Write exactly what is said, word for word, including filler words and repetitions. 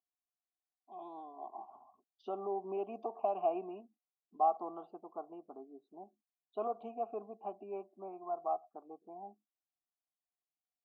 अ, चलो मेरी तो ख़ैर है ही नहीं, बात ओनर से तो करनी ही पड़ेगी इसमें। चलो ठीक है फिर भी अड़तीस में एक बार बात कर लेते हैं।